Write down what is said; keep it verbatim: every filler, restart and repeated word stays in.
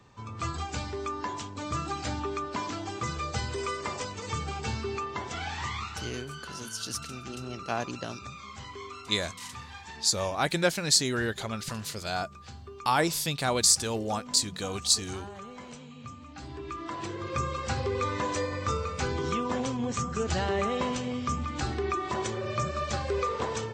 Do, because it's just convenient body dump. Yeah. So I can definitely see where you're coming from for that. I think I would still want to go to...